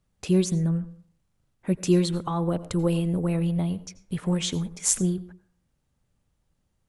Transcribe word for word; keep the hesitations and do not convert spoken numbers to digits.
tears in them. Her tears were all wept away in the weary night before she went to sleep.